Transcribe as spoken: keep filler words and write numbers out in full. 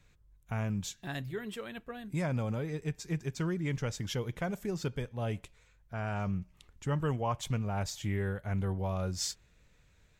And and you're enjoying it, Brian? Yeah, no, no, it, it's it, it's a really interesting show. It kind of feels a bit like, um, do you remember in Watchmen last year, and there was